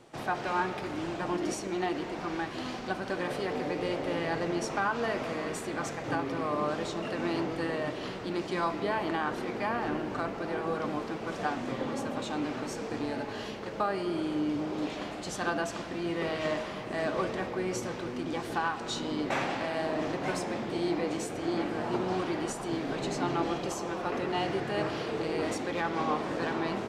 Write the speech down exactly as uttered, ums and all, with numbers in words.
Ho fatto anche da moltissimi inediti, come la fotografia che vedete alle mie spalle, che Steve ha scattato recentemente in Etiopia, in Africa. È un corpo di lavoro molto importante che lui sta facendo in questo periodo. E poi ci sarà da scoprire, eh, oltre a questo, tutti gli affacci, eh, le prospettive di Steve, i muri di Steve. Ci sono moltissime foto inedite e speriamo veramente